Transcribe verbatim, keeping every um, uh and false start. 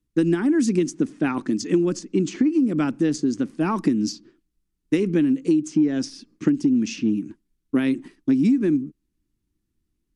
The Niners against the Falcons. And what's intriguing about this is the Falcons, they've been an A T S printing machine, right? Like you've been